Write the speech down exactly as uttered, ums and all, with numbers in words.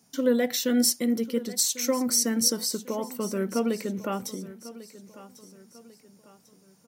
elections indicated strong sense of support for the Republican Party.